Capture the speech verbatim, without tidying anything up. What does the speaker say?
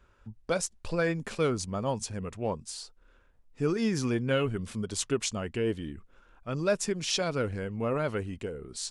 Best plain-clothes man onto him at once. He'll easily know him from the description I gave you, and let him shadow him wherever he goes.